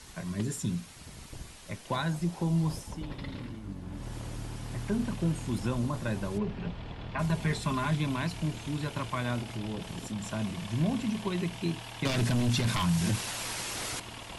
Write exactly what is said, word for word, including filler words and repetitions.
Cara, mas assim, é quase como se é tanta confusão uma atrás da outra. Cada personagem é mais confuso e atrapalhado que o outro, assim, sabe? De um monte de coisa que teoricamente é errada.